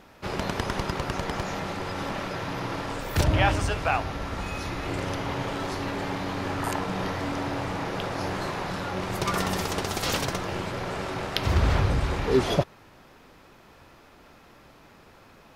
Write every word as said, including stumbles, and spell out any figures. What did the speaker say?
Gas is inbound.